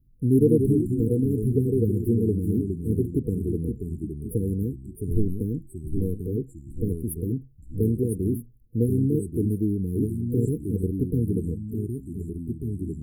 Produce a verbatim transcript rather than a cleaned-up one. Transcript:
നിരവധി പരമാധികാര രാജ്യങ്ങളുമായി അതിർത്തി പങ്കിടുന്നു. ചൈന, ഭൂട്ടാൻ, നേപ്പാൾ, പാകിസ്ഥാൻ, ബംഗ്ലാദേശ്, മ്യാൻമർ എന്നിവയുമായി കര അതിർത്തി പങ്കിടുന്നു.